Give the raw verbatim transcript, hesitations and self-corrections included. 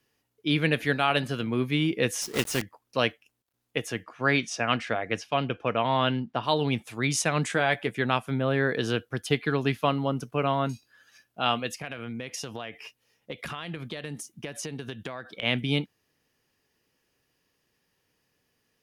even if you're not into the movie, it's it's a like it's a great soundtrack. It's fun to put on. The Halloween three soundtrack, if you're not familiar, is a particularly fun one to put on. Um, it's kind of a mix of like it kind of get in, gets into the dark ambient